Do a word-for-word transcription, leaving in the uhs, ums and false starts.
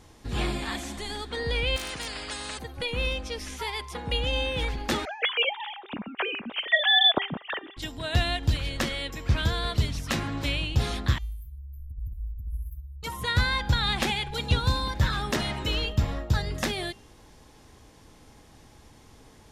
I still believe in all the things you said to me. And your word with every promise you made. I inside my head when you're not with me until